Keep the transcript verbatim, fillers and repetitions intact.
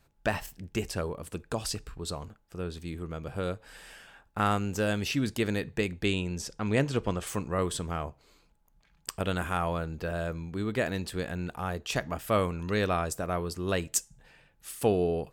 Beth Ditto of The Gossip was on, for those of you who remember her. And um, she was giving it big beans, and we ended up on the front row somehow. I don't know how, and um, we were getting into it, and I checked my phone and realised that I was late for